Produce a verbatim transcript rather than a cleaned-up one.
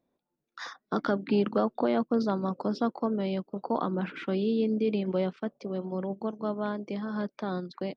akabwirwa ko yakoze amakosa akomeye kuko amashusho y'iyi ndirimbo yafatiwe mu rugo rw'abandi hahatanzwe